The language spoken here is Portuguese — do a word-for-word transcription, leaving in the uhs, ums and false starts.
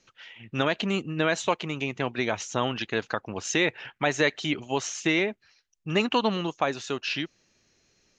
Não é que ni- não é só que ninguém tem obrigação de querer ficar com você, mas é que você nem todo mundo faz o seu tipo.